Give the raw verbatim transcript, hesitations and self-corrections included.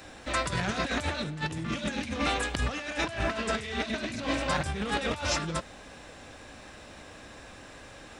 Yo te digo, oye, recuerda lo que ella te hizo, para que no te vacilo.